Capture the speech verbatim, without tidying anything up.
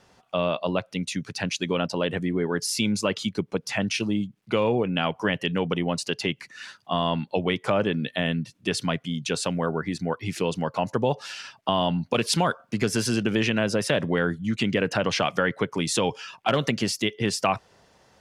uh, electing to potentially go down to light heavyweight, where it seems like he could potentially go. And now, granted, nobody wants to take um, a weight cut, and and this might be just somewhere where he's more he feels more comfortable. Um, but it's smart, because this is a division, as I said, where you can get a title shot very quickly. So I don't think his his stock